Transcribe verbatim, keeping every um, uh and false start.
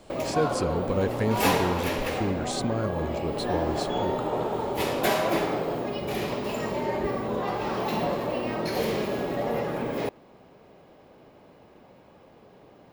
He said so, but I fancied there was a peculiar smile on his lips while he spoke.